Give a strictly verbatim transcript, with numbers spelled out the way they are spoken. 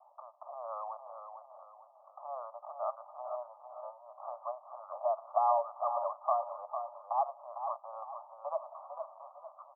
prepare, when you're, when you're, when you're prepared, they couldn't understand in the new translations they had a child or someone that was trying to advocate for their, for their,